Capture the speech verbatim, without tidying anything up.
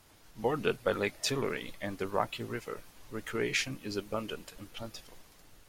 Bordered by Lake Tillery and the Rocky River, recreation is abundant and plentiful.